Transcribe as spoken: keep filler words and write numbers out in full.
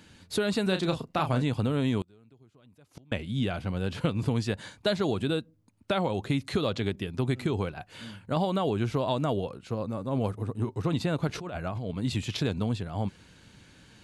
虽然现在这个大环境，很多人有的人都会说你在服美役啊什么的这种东西，但是我觉得待会儿我可以 Q 到这个点，都可以 Q 回来。然后那我就说哦，那我说那那我我说我说你现在快出来，然后我们一起去吃点东西，然后